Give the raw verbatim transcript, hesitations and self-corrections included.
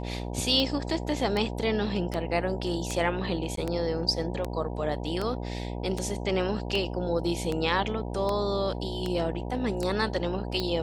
Sí, justo este semestre nos encargaron que hiciéramos el diseño de un centro corporativo, entonces tenemos que como diseñarlo todo y ahorita mañana tenemos que llevar